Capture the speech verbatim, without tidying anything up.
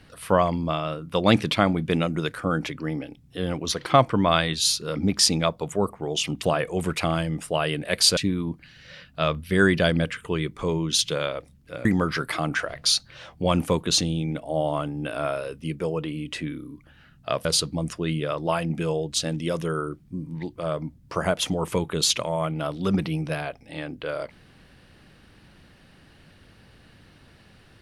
from uh, the length of time we've been under the current agreement. And it was a compromise uh, mixing up of work rules from fly overtime, fly in excess to uh, very diametrically opposed uh, uh, pre-merger contracts. One focusing on uh, the ability to uh, of monthly uh, line builds, and the other um, perhaps more focused on uh, limiting that and uh,